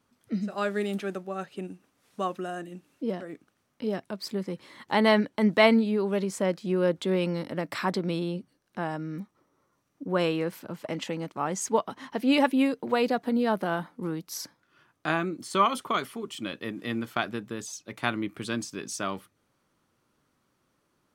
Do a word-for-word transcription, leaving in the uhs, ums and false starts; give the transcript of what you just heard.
Mm-hmm. So I really enjoy the working while learning yeah. route. Yeah, absolutely. And um, and Ben, you already said you were doing an academy um, way of, of entering advice. What have you have you weighed up any other routes? Um, so I was quite fortunate in, in the fact that this academy presented itself